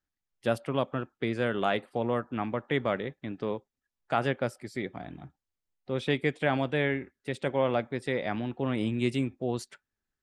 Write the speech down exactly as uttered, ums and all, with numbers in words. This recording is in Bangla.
জাস্ট হলো আপনার পেজের লাইক ফলোয়ার নাম্বারটাই বাড়ে, কিন্তু কাজের কাজ কিছুই হয় না। তো সেই ক্ষেত্রে আমাদের চেষ্টা করা লাগবে যে এমন কোনো এঙ্গেজিং পোস্ট